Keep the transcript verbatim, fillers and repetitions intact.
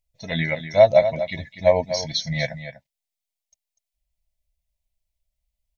la libertad a cualquier esclavo que se les uniera.